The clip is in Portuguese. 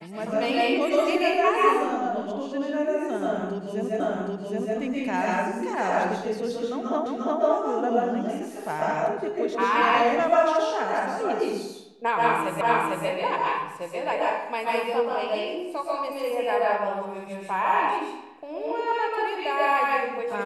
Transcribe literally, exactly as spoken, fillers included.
Mas nem estou generalizando, não estou generalizando, estou dizendo, estou dizendo que tem casos e casos, tem pessoas que não dão, não dão valor a esse fato, depois que ela vai chorar, só isso. Não, isso é verdade, isso é verdade, isso é verdade. Mas eu também só comecei a dar valor aos meus pais com a maturidade, depois